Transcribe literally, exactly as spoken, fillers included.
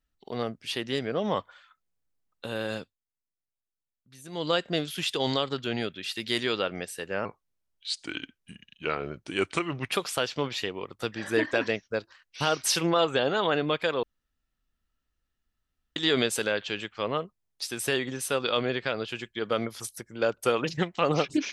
Ona bir şey diyemiyorum ama e, bizim o light mevzusu işte onlar da dönüyordu. İşte geliyorlar mesela. İşte yani ya tabii bu Çok saçma bir şey bu arada. Tabii zevkler, renkler tartışılmaz yani ama hani makara geliyor mesela çocuk falan. İşte sevgilisi alıyor Amerikan'da, çocuk diyor ben bir fıstıklı latte alayım falan.